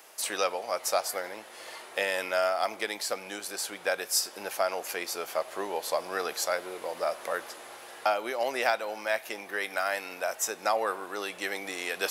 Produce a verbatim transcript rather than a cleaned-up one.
Street level at SaaS Learning, and uh, I'm getting some news this week that it's in the final phase of approval, so I'm really excited about that part. Uh, we only had O M E C in grade nine, and that's it. Now we're really giving the, the